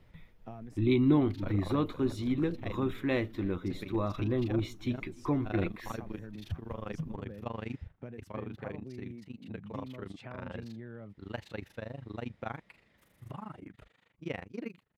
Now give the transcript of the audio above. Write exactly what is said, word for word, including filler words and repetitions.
Les noms des autres îles reflètent leur histoire linguistique complexe.